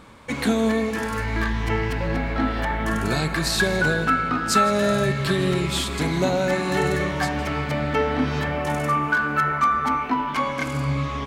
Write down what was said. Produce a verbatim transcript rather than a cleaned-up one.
Like a shadow, Turkish delight.